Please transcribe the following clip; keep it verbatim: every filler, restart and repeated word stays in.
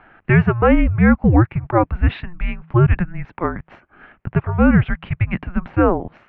There's a mighty miracle-working proposition being floated in these parts, but the promoters are keeping it to themselves.